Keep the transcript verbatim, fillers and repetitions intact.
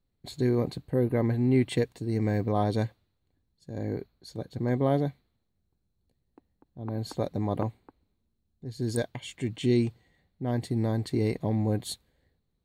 to do, we want to program a new chip to the immobiliser. So select immobiliser and then select the model. This is a Astra G nineteen ninety-eight onwards